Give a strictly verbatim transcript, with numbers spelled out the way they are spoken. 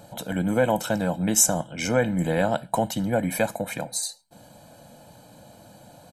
Le nouvel entraîneur messin Joël Muller continue à lui faire confiance.